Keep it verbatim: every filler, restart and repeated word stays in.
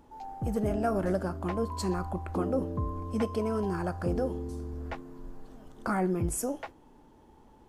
ಇದನ್ನೆಲ್ಲ ಒರಳಿಗೆ ಹಾಕ್ಕೊಂಡು ಚೆನ್ನಾಗಿ ಕುಟ್ಕೊಂಡು ಇದಕ್ಕೇ ಒಂದು ನಾಲ್ಕೈದು ಕಾಳುಮೆಣಸು,